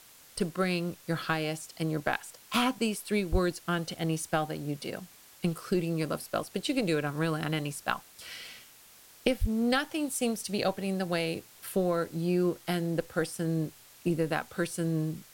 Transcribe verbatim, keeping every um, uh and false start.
to bring your highest and your best. Add these three words onto any spell that you do, including your love spells, but you can do it on really on any spell. If nothing seems to be opening the way for you and the person, either that person